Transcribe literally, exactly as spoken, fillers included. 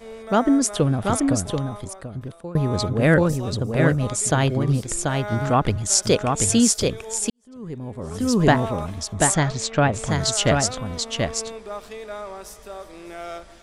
Robin was thrown off Robin his guard. Was thrown off his guard. Before he was aware, before he was the aware, boy made a side move, made a side move, dropping his stick, dropping his stick, threw him over on his back, over on his back, sat astride upon his chest, on his chest.